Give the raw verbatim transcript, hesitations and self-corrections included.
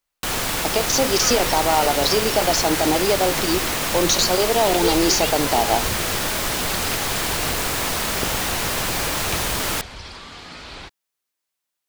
Aquest seguici acaba a la basílica de Santa Maria del Pi, on se celebra una missa cantada.